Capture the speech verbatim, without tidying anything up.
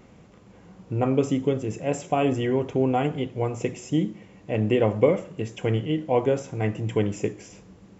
number sequence is S five zero two nine eight one six C and date of birth is twenty eight August nineteen twenty six